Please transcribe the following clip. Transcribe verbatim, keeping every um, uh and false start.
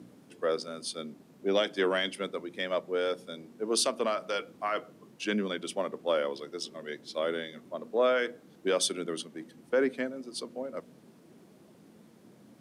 presidents, and we liked the arrangement that we came up with, and it was something I, that I genuinely just wanted to play. I was like, this is going to be exciting and fun to play. We also knew there was going to be confetti cannons at some point. I